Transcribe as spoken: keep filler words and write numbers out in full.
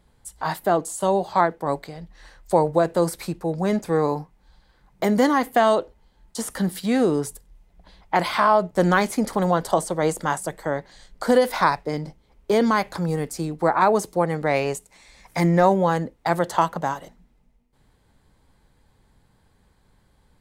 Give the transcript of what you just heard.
I felt so heartbroken for what those people went through. And then I felt just confused at how the nineteen twenty-one Tulsa Race Massacre could have happened in my community where I was born and raised, and no one ever talked about it.